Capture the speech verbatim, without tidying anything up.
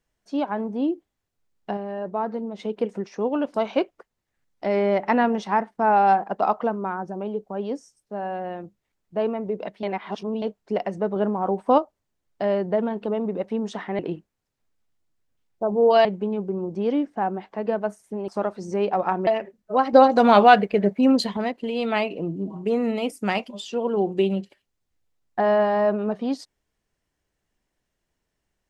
عندي آه، بعض المشاكل في الشغل فاحك. آه، انا مش عارفه اتاقلم مع زمايلي كويس. آه، دايما بيبقى في حشومات لاسباب غير معروفه. آه، دايما كمان بيبقى فيه مشاحنات ايه. طب هو بيني وبين مديري، فمحتاجه بس اني اتصرف ازاي او اعمل إيه. واحدة واحدة مع بعض كده، في مشاحنات ليه معاك بين الناس معاكي في الشغل وبينك؟ آه، مفيش